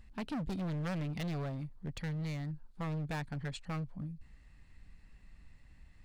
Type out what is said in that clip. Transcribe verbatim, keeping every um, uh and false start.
I can beat you in running anyway, returned Nan, falling back on her strong point.